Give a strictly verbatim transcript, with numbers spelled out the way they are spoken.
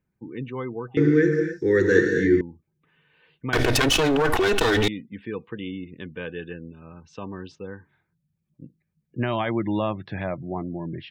enjoy working with, or that you you might potentially work with, or do you, you feel pretty embedded in uh, Summers there? No, I would love to have one more mission.